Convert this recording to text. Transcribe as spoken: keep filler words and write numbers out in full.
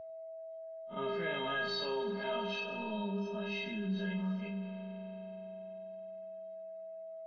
I'm afraid I might have sold the couch along with my shoes anyway.